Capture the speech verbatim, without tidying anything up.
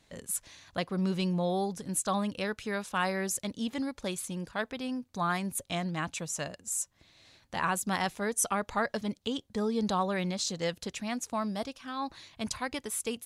like removing mold, installing air purifiers, and even replacing carpeting, blinds, and mattresses. The asthma efforts are part of an eight billion dollars initiative to transform Medi-Cal and target the state's